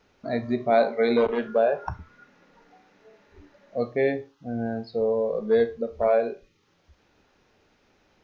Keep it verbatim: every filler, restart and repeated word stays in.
Exit file reloaded by. Okay, uh, so wait the file.